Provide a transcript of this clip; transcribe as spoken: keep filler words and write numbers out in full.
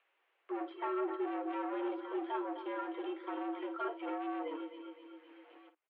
Gutxiago zure memorizkuntza gutxiago zurik jarratzeko emango dizu.